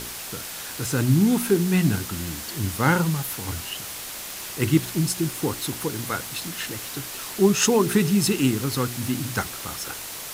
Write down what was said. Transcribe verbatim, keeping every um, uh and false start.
dass er nur für Männer glüht, in warmer Freundschaft. Er gibt uns den Vorzug vor dem weiblichen Geschlechte, und schon für diese Ehre sollten wir ihm dankbar sein.